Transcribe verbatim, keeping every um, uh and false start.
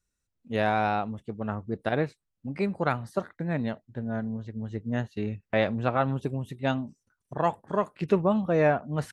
Ya meskipun aku gitaris, mungkin kurang serk dengan ya dengan musik-musiknya sih. Kayak misalkan musik-musik yang rock rock gitu bang, kayak nge